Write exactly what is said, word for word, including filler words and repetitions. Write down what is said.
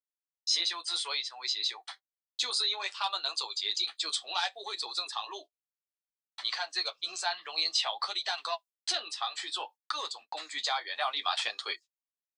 邪修之所以成为邪修，就是因为他们能走捷径，就从来不会走正常路。你看这个冰山熔岩巧克力蛋糕，正常去做，各种工具加原料立马劝退。